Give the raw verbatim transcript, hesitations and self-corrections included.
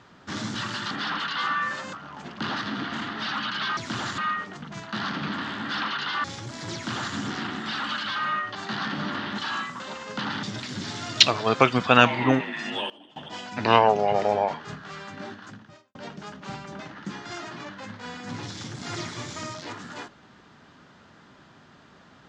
Ah, faudrait pas que je me prenne un boulon. Blablabla.